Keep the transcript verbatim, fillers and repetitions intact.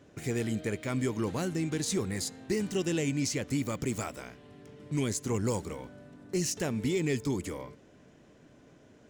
del intercambio global de inversiones dentro de la iniciativa privada. Nuestro logro es también el tuyo.